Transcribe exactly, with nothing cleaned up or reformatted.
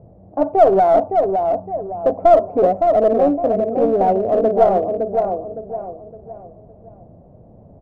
After a while, after a while, the crowd clears and a man from the scene lying on the ground. On the ground. On the ground.